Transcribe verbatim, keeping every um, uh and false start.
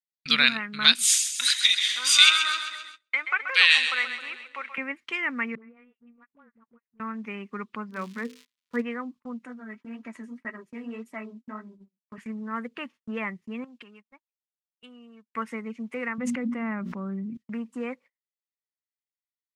¿Duran Duran más? más. Sí. Ajá. En parte lo Pe comprendí, porque ves que la mayoría de grupos de hombres, pues llega un punto donde tienen que hacer su separación y es ahí donde, pues si no de que quieran, tienen que irse y pues se desintegran. Ves que ahorita pues B T S